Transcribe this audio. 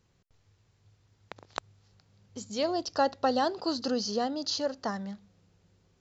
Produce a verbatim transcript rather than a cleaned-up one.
сделать cut полянку с друзьями чертами